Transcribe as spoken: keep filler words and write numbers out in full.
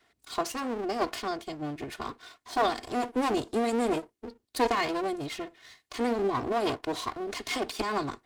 好像没有看到天空之窗。后来因为那里因为那里最大的一个问题是它那个网络也不好，因为它太偏了嘛，